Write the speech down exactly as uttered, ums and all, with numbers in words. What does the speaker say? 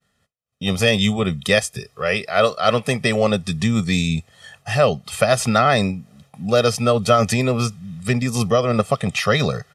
You know what I'm saying? You would have guessed it, right? I don't, I don't think they wanted to do the, hell, Fast Nine let us know John Cena was Vin Diesel's brother in the fucking trailer.